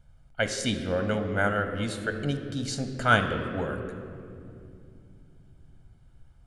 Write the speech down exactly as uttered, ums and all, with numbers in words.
I see you are no manner of use for any decent kind of work.